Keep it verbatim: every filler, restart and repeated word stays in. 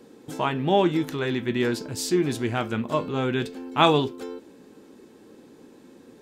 Find more ukulele videos as soon as we have them uploaded. I will